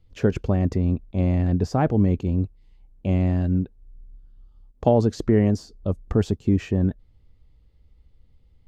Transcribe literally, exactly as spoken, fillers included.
church planting and disciple making, and Paul's experience of persecution